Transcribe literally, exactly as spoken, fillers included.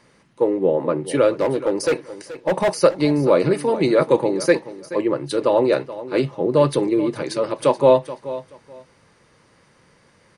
共和民主兩黨嘅共識，我確實認為喺呢方面有一個共識。我與民主黨人喺好多重要議題上合作過。